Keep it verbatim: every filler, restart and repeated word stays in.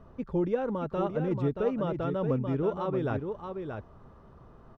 ખોડિયાર માતા અને જેતઈ માતાના મંદિરો આવેલા